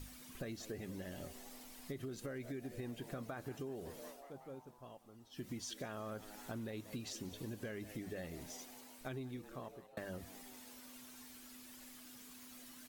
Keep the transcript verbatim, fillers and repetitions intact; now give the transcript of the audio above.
place for him now. It was very good of him to come back at all, but both apartments should be scoured and made decent in a very few days, and a new carpet down.